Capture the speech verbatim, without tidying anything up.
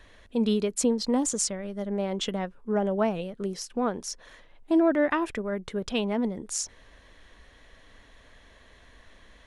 Indeed, it seems necessary that a man should have run away at least once, in order afterward to attain eminence.